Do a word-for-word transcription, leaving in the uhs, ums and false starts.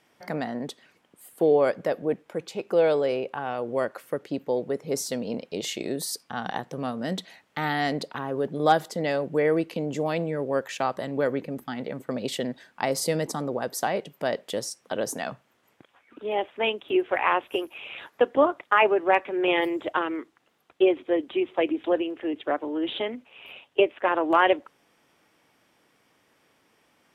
recommend for that would particularly uh, work for people with histamine issues uh, at the moment. And I would love to know where we can join your workshop and where we can find information. I assume it's on the website, but just let us know. Yes, thank you for asking. The book I would recommend um, is the Juice Ladies Living Foods Revolution. It's got a lot of